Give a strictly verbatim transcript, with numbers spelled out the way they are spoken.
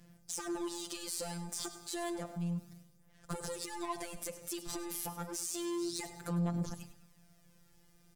散無意義上七章入面，佢佢要我哋直接去反思一個問題。